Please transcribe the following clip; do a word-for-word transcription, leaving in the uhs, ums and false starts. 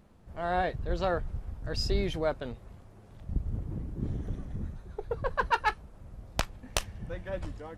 Alright, there's our, our siege weapon. Thank God you talked.